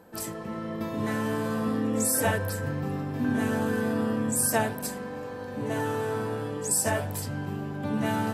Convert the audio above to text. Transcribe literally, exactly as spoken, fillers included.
Sat Nam Sat Nam Sat Nam